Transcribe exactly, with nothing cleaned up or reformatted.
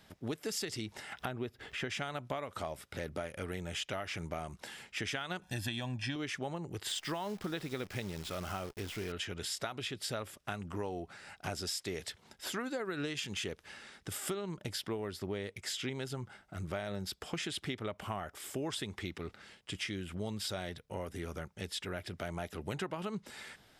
with the city and with Shoshana Borokov, played by Irina Starchenbaum. Shoshana is a young Jewish woman with strong political opinions on how Israel should establish itself and grow as a state. Through their relationship, the film explores the way extremism and violence pushes people apart, forcing people to choose one side or the other. It's directed by Michael Winterbottom.